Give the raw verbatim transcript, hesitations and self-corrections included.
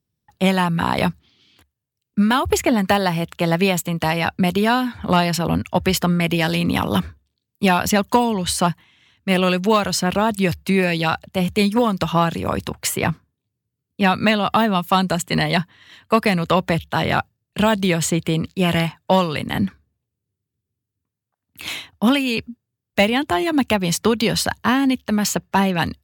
elämää. Ja mä opiskelen tällä hetkellä viestintää ja mediaa Laajasalon opiston medialinjalla. Ja siellä koulussa meillä oli vuorossa radiotyö ja tehtiin juontoharjoituksia. Ja meillä on aivan fantastinen ja kokenut opettaja Radio Cityn Jere Ollinen. Oli perjantai ja mä kävin studiossa äänittämässä päivän